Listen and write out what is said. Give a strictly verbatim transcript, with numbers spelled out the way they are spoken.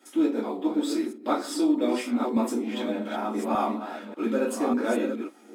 Cestujete autobusy, pak jsou další informace určené právě vám. V Libereckém kraji